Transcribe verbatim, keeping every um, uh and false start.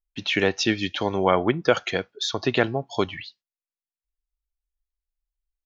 Récapitulatifs du tournoi Winter Cup sont également produits.